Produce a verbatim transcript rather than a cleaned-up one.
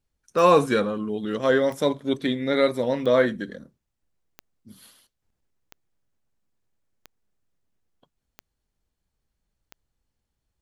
Daha az yararlı oluyor. Hayvansal proteinler her zaman daha iyidir yani.